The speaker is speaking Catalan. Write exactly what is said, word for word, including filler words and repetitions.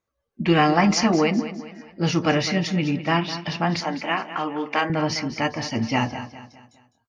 Durant l'any següent, les operacions militars es van centrar al voltant de la ciutat assetjada.